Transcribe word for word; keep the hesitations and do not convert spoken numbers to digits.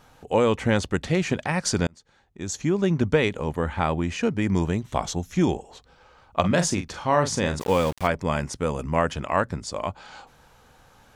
Oil transportation accidents is fueling debate over how we should be moving fossil fuels. A messy tar sands oil pipeline spill in March in Arkansas